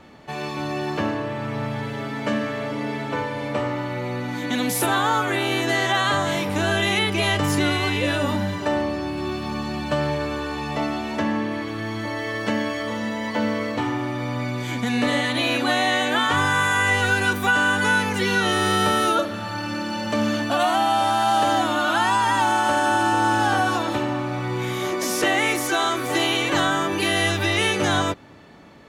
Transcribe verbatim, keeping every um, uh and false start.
And I'm sorry that I couldn't get to you. And anywhere I would have followed you. Oh, say something, I'm giving up.